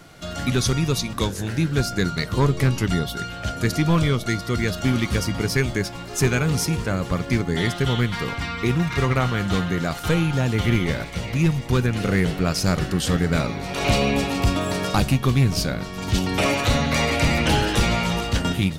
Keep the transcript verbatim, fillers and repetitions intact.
y los sonidos inconfundibles del mejor country music. Testimonios de historias bíblicas y presentes se darán cita a partir de este momento en un programa en donde la fe y la alegría bien pueden reemplazar tu soledad. Aquí comienza